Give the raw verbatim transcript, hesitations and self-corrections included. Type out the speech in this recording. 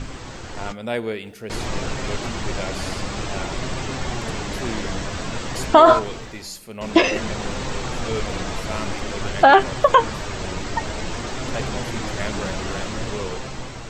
um, and they were interested in working with us um, to explore oh. this phenomenon of urban farming, urban agriculture, taken off in Canberra and around the world.